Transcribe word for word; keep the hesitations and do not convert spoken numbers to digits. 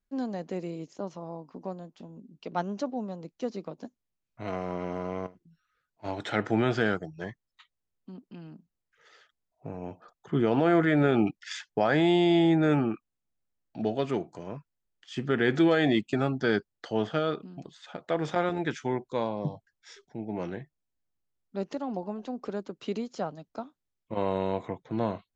쓰는 애들이 있어서 그거는 좀 이렇게 만져보면 느껴지거든. 아, 아, 잘 보면서 해야겠네. 음, 음. 어, 그리고 연어 요리는 와인은 뭐가 좋을까? 집에 레드 와인이 있긴 한데 더 사야, 음. 뭐 사- 따로 사려는 게 좋을까 궁금하네. 레드랑 먹으면 좀 그래도 비리지 않을까? 아, 그렇구나.